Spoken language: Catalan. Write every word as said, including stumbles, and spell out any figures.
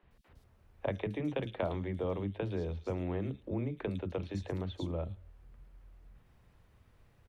Aquest intercanvi d'òrbites és, de moment, únic en tot el sistema solar.